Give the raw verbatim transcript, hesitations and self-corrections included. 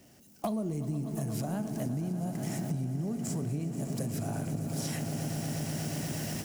Allerlei dingen ervaart en meemaakt die je nooit voorheen hebt ervaren.